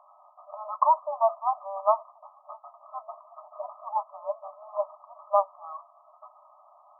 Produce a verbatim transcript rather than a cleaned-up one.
Le Conseil national de l'institution de l'université européenne de l'université de Glasgow.